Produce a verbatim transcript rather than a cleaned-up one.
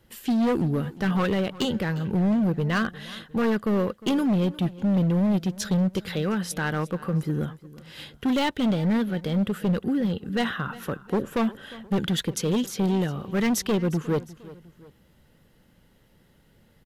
fire uger, der holder jeg en gang om ugen webinar, hvor jeg går endnu mere i dybden med nogle af de trin, det kræver at starte op og komme videre. Du lærer blandt andet, hvordan du finder ud af, hvad har folk brug for, hvem du skal tale til, og hvordan skaber du